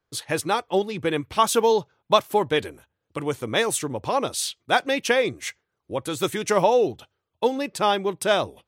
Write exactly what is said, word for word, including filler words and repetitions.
has not only been impossible, but forbidden. But with the maelstrom upon us, that may change. What does the future hold? Only time will tell.